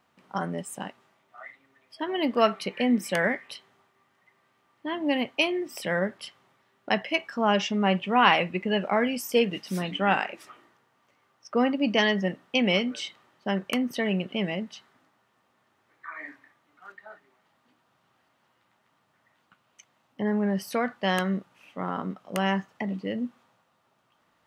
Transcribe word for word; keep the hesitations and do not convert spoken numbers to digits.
on this side. So I'm going to go up to Insert. Now I'm going to insert my pick collage from my drive because I've already saved it to my drive. It's going to be done as an image, so I'm inserting an image. And I'm going to sort them from last edited.